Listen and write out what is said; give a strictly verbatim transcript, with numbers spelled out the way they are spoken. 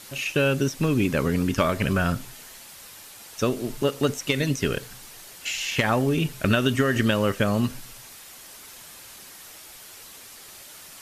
watch uh, this movie that we're going to be talking about. So let, let's get into it, shall we? Another George Miller film.